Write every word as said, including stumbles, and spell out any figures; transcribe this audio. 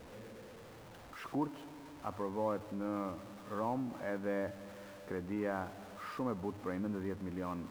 shkurt aprovohet në Rom edhe kredia shumë e butë prej nëntëdhjetë milion